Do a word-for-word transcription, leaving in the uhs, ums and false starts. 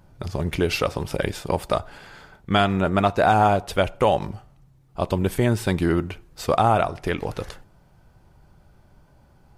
en sån klyscha som sägs ofta. Men, men att det är tvärtom. Att om det finns en Gud så är allt tillåtet.